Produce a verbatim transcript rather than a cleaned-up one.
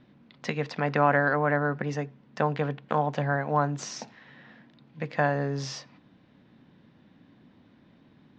to give to my daughter or whatever, but he's like, don't give it all to her at once because